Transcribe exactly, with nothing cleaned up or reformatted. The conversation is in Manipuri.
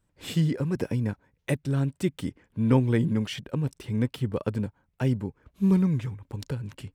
ꯍꯤ ꯑꯃꯗ ꯑꯩꯅ ꯑꯦꯠꯂꯥꯟꯇꯤꯛꯀꯤ ꯅꯣꯡꯂꯩ-ꯅꯨꯡꯁꯤꯠ ꯑꯃ ꯊꯦꯡꯅꯈꯤꯕ ꯑꯗꯨꯅ ꯑꯩꯕꯨ ꯃꯅꯨꯡ ꯌꯧꯅ ꯄꯪꯊꯍꯟꯈꯤ꯫